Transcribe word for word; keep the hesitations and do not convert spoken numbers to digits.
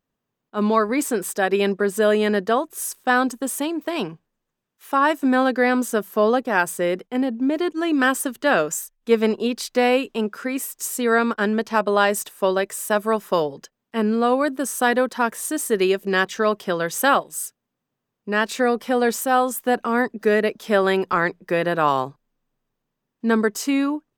A more recent study in Brazilian adults found the same thing. Five milligrams of folic acid, an admittedly massive dose, given each day increased serum unmetabolized folic several-fold and lowered the cytotoxicity of natural killer cells. Natural killer cells that aren't good at killing aren't good at all. Number two,